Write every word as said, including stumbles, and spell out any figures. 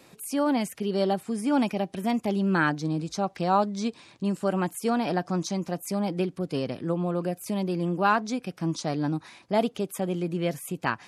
Scrive: la fusione che rappresenta l'immagine di ciò che oggi l'informazione è la concentrazione del potere, l'omologazione dei linguaggi che cancellano la ricchezza delle diversità,